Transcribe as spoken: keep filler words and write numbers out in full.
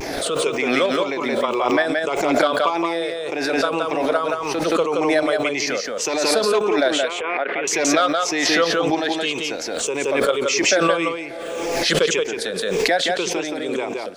soțul din locurile din Parlament, dacă în campanie prezentăm un program să ducă România mai binișor. Să lăsăm lucrurile așa, ar fi semnat să ieșim cu bună știință, să ne păcălim și pe noi și pe cetățeni, chiar și pe Sorin Grindeanu.